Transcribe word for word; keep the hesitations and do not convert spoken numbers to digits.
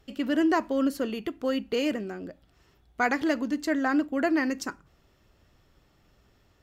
இன்னைக்கு விருந்தாப்போன்னு சொல்லிட்டு போயிட்டே இருந்தாங்க. படகுல குதிச்சிடலான்னு கூட நினச்சான்.